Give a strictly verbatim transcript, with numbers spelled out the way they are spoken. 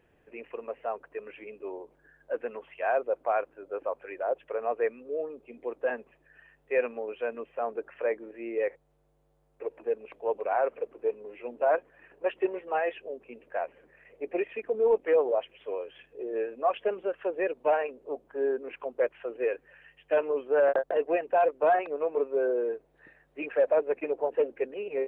de informação que temos vindo a denunciar da parte das autoridades. Para nós é muito importante termos a noção de que freguesia é para podermos colaborar, para podermos juntar, mas temos mais um quinto caso. E por isso fica o meu apelo às pessoas. Nós estamos a fazer bem o que nos compete fazer. Estamos a aguentar bem o número de, de infectados aqui no Concelho de Caminha.